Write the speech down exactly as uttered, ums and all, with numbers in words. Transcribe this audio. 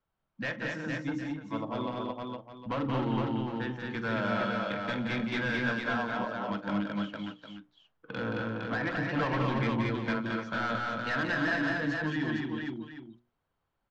لعبت اساسن كريد فالهالا برضه تحس كده. كان جيم كده بتاعه ما كملتش. آه، مع انها كانت حلوه برضه الجيم دي وكانت، بس يعني انا انا ستوري